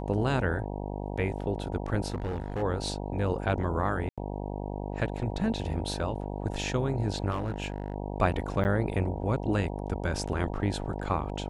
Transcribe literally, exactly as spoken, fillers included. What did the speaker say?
The latter, faithful to the principle of Horace, nil admirari, had contented himself with showing his knowledge by declaring in what lake the best lampreys were caught.